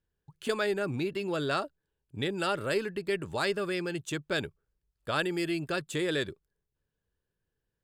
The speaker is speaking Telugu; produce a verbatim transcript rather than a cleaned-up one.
ముఖ్యమైన మీటింగ్ వల్ల నిన్న రైలు టికెట్ వాయిదా వేయమని చెప్పాను కానీ మీరు ఇంకా చెయ్యలేదు.